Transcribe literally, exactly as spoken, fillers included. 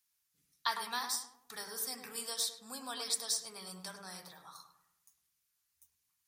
Además, producen ruidos muy molestos en el entorno de trabajo.